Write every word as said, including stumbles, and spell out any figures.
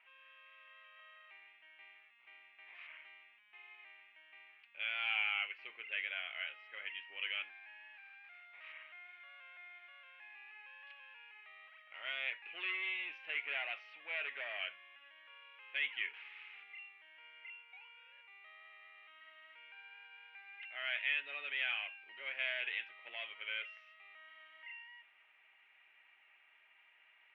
Ah, we still could take it out. Alright, let's go ahead and use water gun. Alright, please take it out, I swear to God. Thank you. Alright, and another Meowth. We'll go ahead into Quilava for this.